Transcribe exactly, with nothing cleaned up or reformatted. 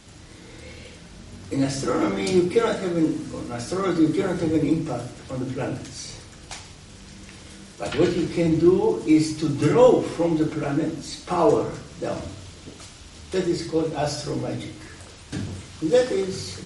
In astronomy, you cannot have an, or in astrology, you cannot have an impact on the planets. But what you can do is to draw from the planets power down. That is called astromagic. And that is